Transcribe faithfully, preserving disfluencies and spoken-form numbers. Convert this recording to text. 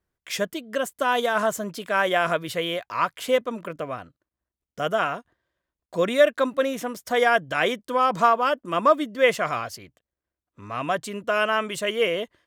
क्षतिग्रस्तायाः सञ्चिकायाः विषये आक्षेपं कृतवान् तदा कोरियर्कम्पनीसंस्थया दायित्वाभावात् मम विद्वेषः आसीत्। मम चिन्तानां विषये